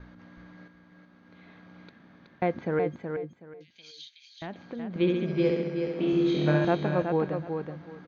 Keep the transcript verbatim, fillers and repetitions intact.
двести двадцатого года.